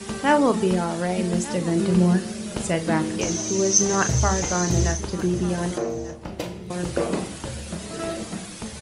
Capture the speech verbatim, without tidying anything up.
"That will be all right, Mister Ventimore," said Ratkin, who was not far gone enough to be beyond or go.